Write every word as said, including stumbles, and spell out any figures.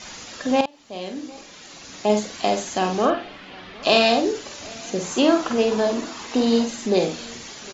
Claire S S Summer, and Cecil Cleveland T. Smith.